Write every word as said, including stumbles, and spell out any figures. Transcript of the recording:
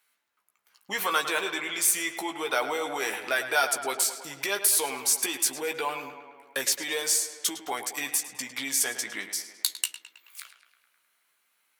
We for Nigeria, no dey really see cold weather well well like that, but e get some states wey don experience two point eight degrees centigrade.